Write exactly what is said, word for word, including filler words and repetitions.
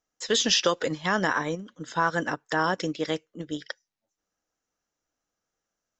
Zwischenstopp in Herne ein und fahren ab da den direkten Weg.